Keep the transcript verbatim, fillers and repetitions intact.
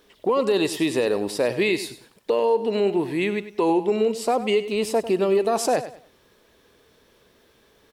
Quando eles fizeram o serviço, todo mundo viu e todo mundo sabia que isso aqui não ia dar certo.